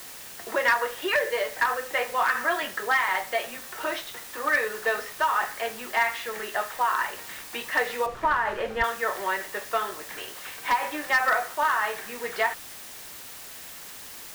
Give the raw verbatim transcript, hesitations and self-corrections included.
when I would hear this, I would say, well, I'm really glad that you pushed through those thoughts and you actually applied, because you applied and now you're on the phone with me. Had you never applied, you would definitely